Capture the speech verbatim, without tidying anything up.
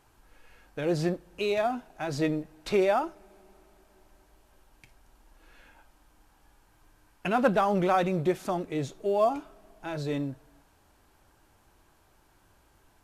There is an ear as in tear. Another down-gliding diphthong is or as in